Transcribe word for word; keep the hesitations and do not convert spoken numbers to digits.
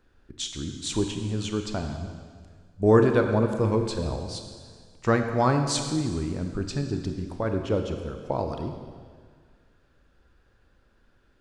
Street, switching his rattan, boarded at one of the hotels, drank wines freely and pretended to be quite a judge of their quality.